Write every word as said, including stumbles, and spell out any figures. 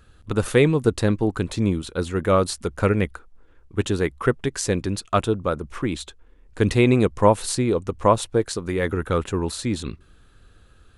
But the fame of the temple continues as regards the Karanik, which is a cryptic sentence uttered by the priest, containing a prophecy of the prospects of the agricultural season.